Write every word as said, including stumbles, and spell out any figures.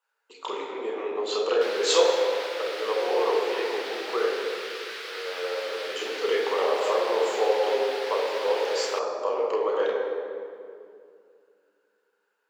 piccoli, quindi non, non saprei dire. So dal mio lavoro che comunque eh, i genitori ancora fanno foto, qualche volta stampano e poi magari